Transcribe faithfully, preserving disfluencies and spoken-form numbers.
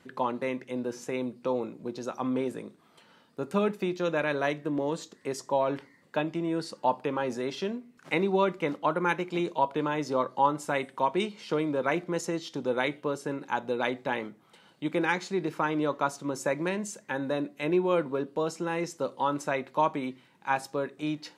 content in the same tone, which is amazing. The third feature that I like the most is called continuous optimization. AnyWord can automatically optimize your on-site copy, showing the right message to the right person at the right time. You can actually define your customer segments, and then AnyWord will personalize the on-site copy as per each